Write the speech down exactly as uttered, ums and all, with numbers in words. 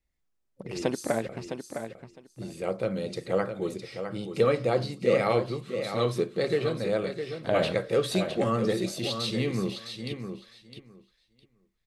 É questão de prática, questão de prática, questão de prática. Exatamente, aquela coisa. E tem uma idade ideal, viu? Senão você perde a janela. Eu acho que até os cinco anos, esse estímulo,